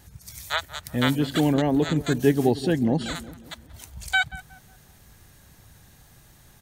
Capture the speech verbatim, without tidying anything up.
And I'm just going around looking for diggable signals.